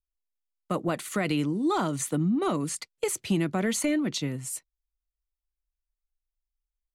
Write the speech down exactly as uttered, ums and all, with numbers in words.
But what Freddie loves the most is peanut butter sandwiches.